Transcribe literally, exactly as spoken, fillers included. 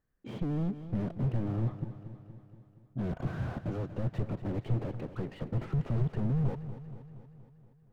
Mhm. Ja, genau. Ja, also der Typ hat meine Kindheit geprägt. Ich habe mit fünf versucht, den Moonwalk